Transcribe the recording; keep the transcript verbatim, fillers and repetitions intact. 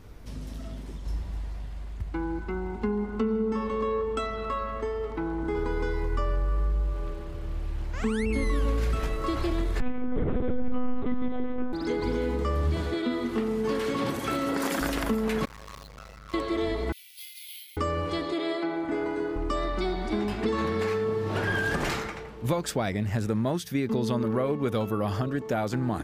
Volkswagen has the most vehicles on the road with over one hundred thousand miles.